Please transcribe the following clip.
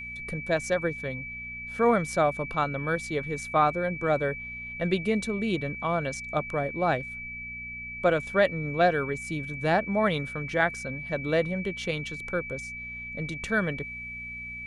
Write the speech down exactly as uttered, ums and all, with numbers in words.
to confess everything, throw himself upon the mercy of his father and brother, and begin to lead an honest, upright life. But a threatening letter received that morning from Jackson had led him to change his purpose and determine to